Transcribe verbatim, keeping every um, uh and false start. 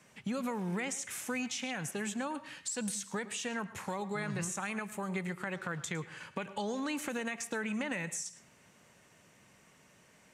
You have a risk-free chance. There's no subscription or program mm-hmm. to sign up for and give your credit card to, but only for the next thirty minutes,